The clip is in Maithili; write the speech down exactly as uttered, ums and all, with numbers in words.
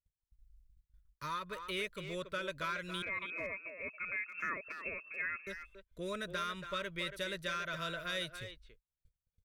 आब एक बोतल गार्नियर कोन दाम पर बेचल जा रहल अछि?